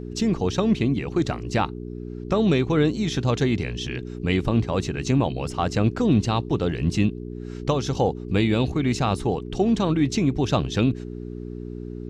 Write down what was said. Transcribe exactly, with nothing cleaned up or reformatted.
进口商品也会涨价。当美国人意识到这一点时，美方挑起的经贸摩擦将更加不得人心。到时候美元汇率下挫，通胀率进一步上升，